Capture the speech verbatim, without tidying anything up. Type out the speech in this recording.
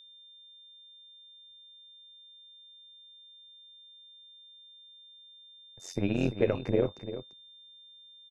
Sí, pero creo,